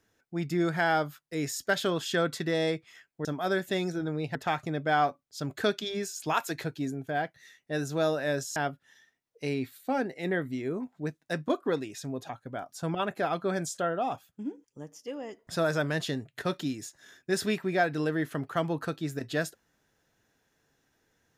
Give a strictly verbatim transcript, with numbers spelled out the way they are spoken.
We do have a special show today for some other things, and then we are talking about some cookies, lots of cookies, in fact, as well as have a fun interview with a book release, and we'll talk about. So, Monica, I'll go ahead and start it off. Mm-hmm. Let's do it. So, as I mentioned, cookies. This week we got a delivery from Crumbl Cookies that just